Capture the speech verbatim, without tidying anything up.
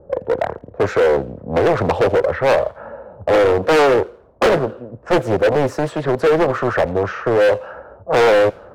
对吧？就是没有什么后悔的事儿。呃，但自己的内心需求究竟是什么？是呃。